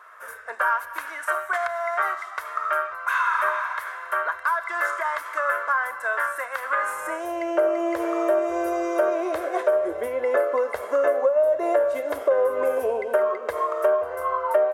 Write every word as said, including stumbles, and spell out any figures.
And I feel so fresh, like I've just drank a pint of Ceresine. You really put the word in tune for me.